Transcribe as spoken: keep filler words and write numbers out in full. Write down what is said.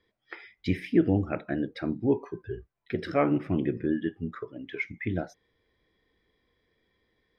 Die Vierung hat eine Tambourkuppel, getragen von gebildeten korinthischen Pilastern.